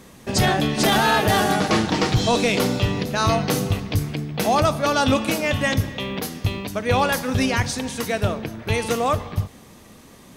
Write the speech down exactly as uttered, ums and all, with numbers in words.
Okay, now all of you all are looking at them, but we all have to do the actions together. Praise the Lord.